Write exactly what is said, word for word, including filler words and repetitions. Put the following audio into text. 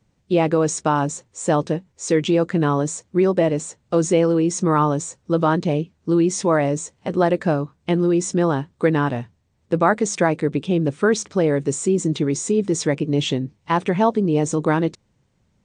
Iago Aspas, Celta, Sergio Canales, Real Betis, José Luis Morales, Levante, Luis Suarez, Atletico, and Luis Milla, Granada. The Barca striker became the first player of the season to receive this recognition, after helping the Azulgrana